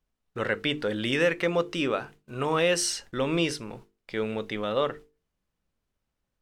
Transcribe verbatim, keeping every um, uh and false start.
Lo repito, el líder que motiva no es lo mismo que un motivador.